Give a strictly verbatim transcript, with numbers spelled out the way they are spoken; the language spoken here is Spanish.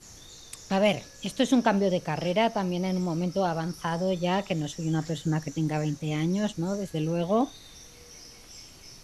A ver, esto es un cambio de carrera también en un momento avanzado ya, que no soy una persona que tenga veinte años, ¿no? Desde luego.